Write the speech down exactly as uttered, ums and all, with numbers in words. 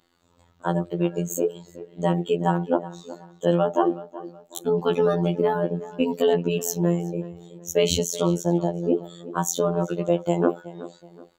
అదొకటి పెట్టేసి దానికి దాంట్లో తర్వాత ఇంకోటి మన దగ్గర పింక్ కలర్ బీడ్స్ ఉన్నాయండి, స్పేషియస్ స్టోన్స్ అంటారు ఇవి. ఆ స్టోన్ ఒకటి పెట్టాను.